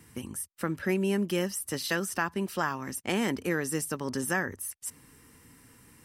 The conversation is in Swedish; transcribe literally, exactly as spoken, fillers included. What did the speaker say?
Things from premium gifts to show-stopping flowers and irresistible desserts.